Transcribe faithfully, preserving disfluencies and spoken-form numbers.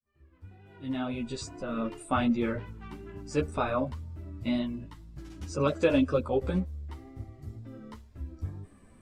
And now you just uh, find your zip file and select it and click open.